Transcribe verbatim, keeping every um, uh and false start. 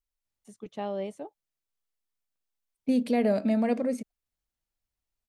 ¿Has escuchado de eso? Sí, claro, me muero por visitar.